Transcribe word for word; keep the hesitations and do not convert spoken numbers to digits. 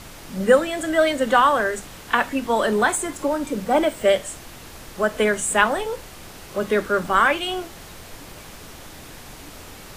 millions and millions of dollars at people unless it's going to benefit what they're selling, what they're providing.